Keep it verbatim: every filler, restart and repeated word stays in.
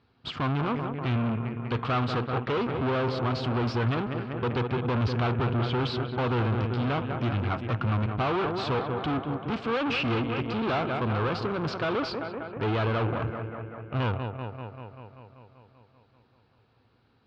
strong enough, and the crown said, okay, who else wants to raise their hand? But the, the mezcal producers, other than tequila, didn't have economic power, so to differentiate tequila from the rest of the mezcales, they added a one. Oh.